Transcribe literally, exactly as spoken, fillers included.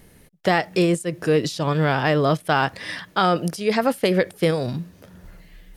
That is a good genre. I love that. Um, do you have a favorite film?